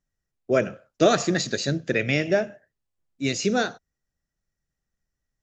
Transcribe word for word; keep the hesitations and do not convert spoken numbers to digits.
Bueno, todo ha sido una situación tremenda y encima